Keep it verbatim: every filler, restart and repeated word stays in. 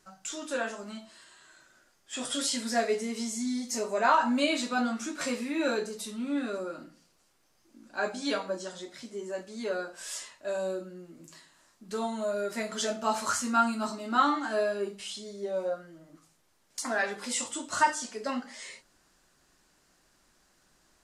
toute la journée. Surtout si vous avez des visites, voilà. Mais j'ai pas non plus prévu euh, des tenues euh, habits, on va dire. J'ai pris des habits euh, euh, dont, euh, enfin, que j'aime pas forcément énormément. Euh, et puis, euh, voilà, j'ai pris surtout pratique. Donc,